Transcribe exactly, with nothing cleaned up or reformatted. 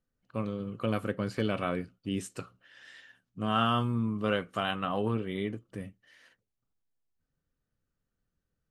con, con la frecuencia de la radio. Listo. No, hombre, para no aburrirte.